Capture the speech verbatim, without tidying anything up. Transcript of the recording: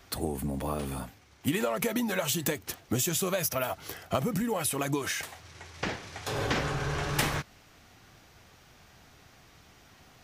Trouve, mon brave. Il est dans la cabine de l'architecte, Monsieur Sauvestre, là. Un peu plus loin, sur la gauche.